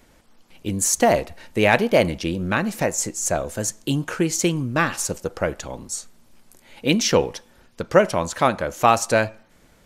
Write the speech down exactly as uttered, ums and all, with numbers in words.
Instead, the added energy manifests itself as increasing mass of the protons. In short, the protons can't go faster,